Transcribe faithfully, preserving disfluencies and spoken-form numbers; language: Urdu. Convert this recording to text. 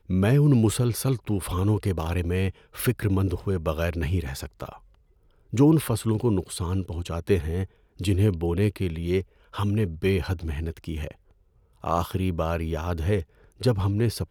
میں ان مسلسل طوفانوں کے بارے میں فکر مند ہوئے بغیر نہیں رہ سکتا جو ان فصلوں کو نقصان پہنچاتے ہیں جنہیں بونے کے لیے ہم نے بے حد محنت کی ہے۔ آخری بار یاد ہے جب ہم نے سب